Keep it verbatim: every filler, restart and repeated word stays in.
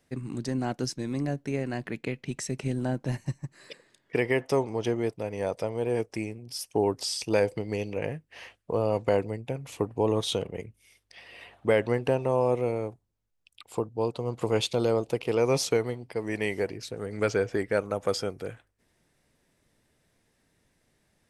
मुझे ना तो स्विमिंग आती है ना क्रिकेट ठीक से खेलना आता है। क्रिकेट तो मुझे भी इतना नहीं आता। मेरे तीन स्पोर्ट्स लाइफ में मेन रहे हैं, बैडमिंटन, फुटबॉल और स्विमिंग। बैडमिंटन और फुटबॉल तो मैं प्रोफेशनल लेवल तक खेला था। स्विमिंग कभी नहीं करी। स्विमिंग बस ऐसे ही करना पसंद है।